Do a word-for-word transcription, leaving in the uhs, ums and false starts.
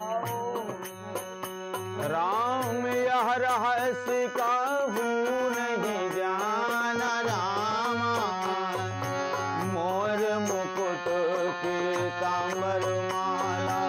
राम यह रहस्य कहूँ नहीं जाना रामा, मोर मुकुट पीतांबर माला